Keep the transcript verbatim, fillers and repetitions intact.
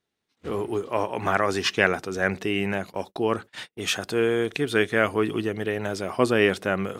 A, a, már az is kellett az em té i-nek akkor, és hát képzeljük el, hogy ugye mire én ezzel hazaértem,